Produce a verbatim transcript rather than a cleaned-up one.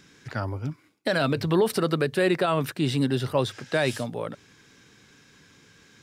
de Kamer, hè? Ja, nou, met de belofte dat er bij Tweede Kamerverkiezingen dus een grootste partij kan worden.